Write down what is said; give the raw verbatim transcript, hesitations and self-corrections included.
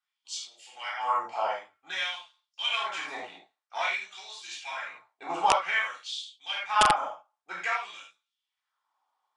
for my own pain. Now, I know what you're thinking. I didn't cause this pain. It was my parents, my partner, the government.